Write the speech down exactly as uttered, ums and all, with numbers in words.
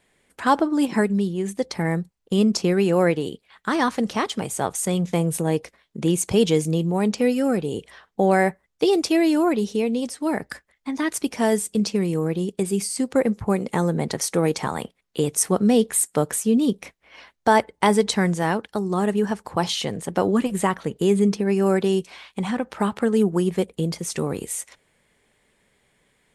Probably heard me use the term interiority. I often catch myself saying things like, these pages need more interiority, or the interiority here needs work. And that's because interiority is a super important element of storytelling. It's what makes books unique. But as it turns out, a lot of you have questions about what exactly is interiority and how to properly weave it into stories.